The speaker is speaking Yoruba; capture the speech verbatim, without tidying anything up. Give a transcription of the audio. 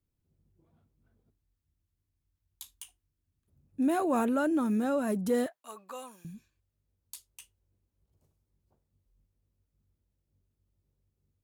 Mẹ́wàá lọ́nà mẹ́wàá jẹ́ ọgọ́rùn-ún.